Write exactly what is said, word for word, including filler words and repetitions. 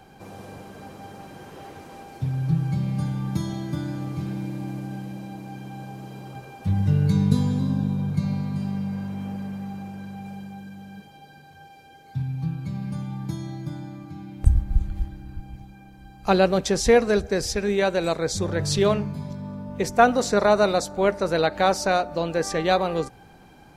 Al anochecer del tercer día de la resurrección, estando cerradas las puertas de la casa donde se hallaban los